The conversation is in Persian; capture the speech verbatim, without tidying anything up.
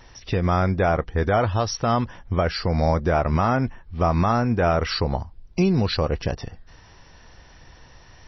که من در پدر هستم و شما در من و من در شما. این مشارکته.